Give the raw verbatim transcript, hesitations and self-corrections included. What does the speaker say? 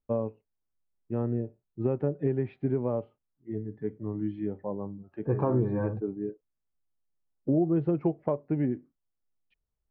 var. Yani zaten eleştiri var yeni teknolojiye falan da. E tabii Teknolojinin yani. getirdiği. O mesela çok farklı bir